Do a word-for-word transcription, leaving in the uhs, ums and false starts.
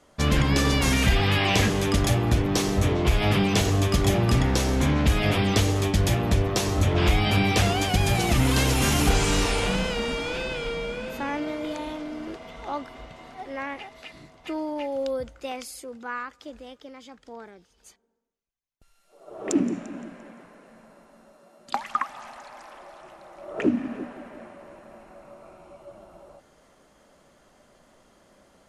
Tu gde su bake, deke, naša porodica.